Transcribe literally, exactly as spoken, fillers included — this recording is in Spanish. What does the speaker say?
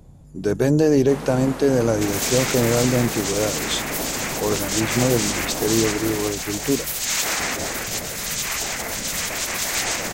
Depende directamente de la Dirección General de Antigüedades, organismo del Ministerio Griego de Cultura.